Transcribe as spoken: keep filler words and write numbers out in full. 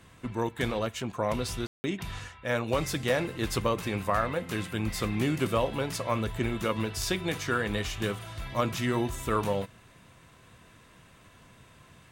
broken election promise this week. And once again, it's about the environment. There's been some new developments on the Canoe government's signature initiative on geothermal